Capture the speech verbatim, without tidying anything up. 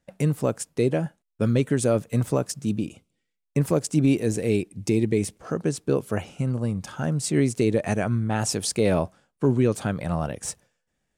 Influx Data, the makers of InfluxDB. InfluxDB is a database purpose-built for handling time series data at a massive scale for real-time analytics.